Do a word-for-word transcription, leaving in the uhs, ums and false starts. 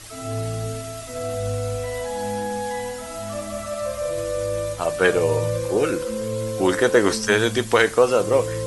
Ah, pero cool. Cool que te guste ese tipo de cosas, bro.